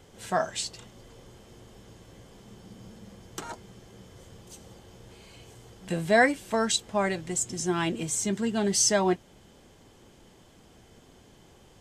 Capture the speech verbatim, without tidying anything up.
first. The very first part of this design is simply going to sew in